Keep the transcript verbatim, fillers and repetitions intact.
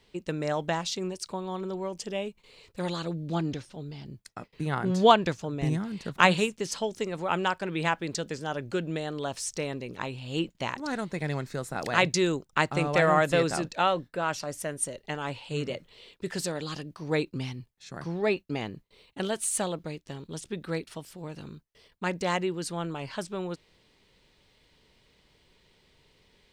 the male bashing that's going on in the world today, there are a lot of wonderful men. Uh, beyond. Wonderful men. Beyond, I hate this whole thing of I'm not going to be happy until there's not a good man left standing. I hate that. Well, I don't think anyone feels that way. I do. I think oh, there I are those who, oh gosh, I sense it. And I hate mm. it because there are a lot of great men. Sure. Great men. And let's celebrate them. Let's be grateful for them. My daddy was one. My husband was